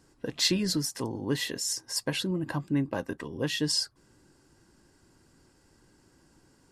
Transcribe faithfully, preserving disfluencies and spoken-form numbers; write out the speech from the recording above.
The cheese was delicious, especially when accompanied by the delicious